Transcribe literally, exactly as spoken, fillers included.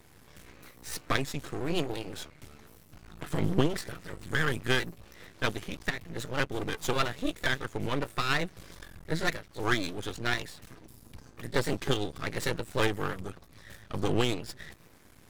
spicy Korean wings from Wingstop. They're very good. Now, the heat factor just went up a little bit. So on a heat factor from one to five, this is like a three, which is nice. It doesn't kill, like I said, the flavor of the of the wings.